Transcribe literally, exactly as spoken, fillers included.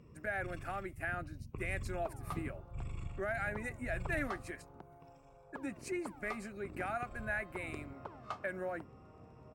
It's bad when Tommy Townsend's dancing off the field, right? I mean, yeah, they were just, the Chiefs basically got up in that game and were like,